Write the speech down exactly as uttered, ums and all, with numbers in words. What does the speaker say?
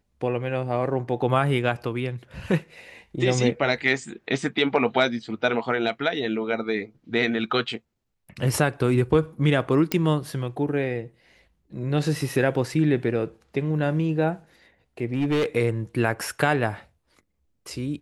por lo menos ahorro un poco más y gasto bien. Y Sí, no sí, me... para que es- ese tiempo lo puedas disfrutar mejor en la playa en lugar de, de en el coche. Exacto. Y después, mira, por último se me ocurre, no sé si será posible, pero tengo una amiga que vive en Tlaxcala, ¿sí?